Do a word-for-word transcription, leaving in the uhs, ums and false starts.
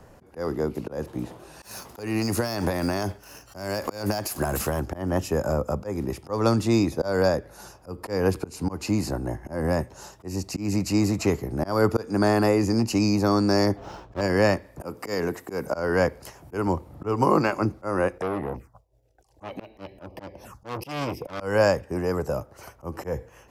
There we go, get the last piece. Put it in your frying pan now. All right, well, that's not a frying pan. That's a, a, a bacon dish. Provolone cheese. All right. Okay, let's put some more cheese on there. All right. This is cheesy, cheesy chicken. Now we're putting the mayonnaise and the cheese on there. All right. Okay, looks good. All right. A little more. A little more on that one. All right, there we go. Okay. More cheese. All right. Who'd ever thought? Okay.